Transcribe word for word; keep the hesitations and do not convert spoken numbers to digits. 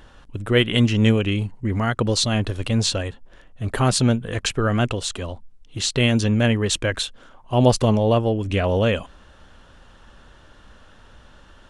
With great ingenuity, remarkable scientific insight, and consummate experimental skill, he stands in many respects almost on a level with Galileo.